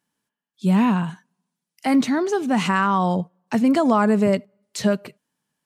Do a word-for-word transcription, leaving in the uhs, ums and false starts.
Yeah. In terms of the how, I think a lot of it took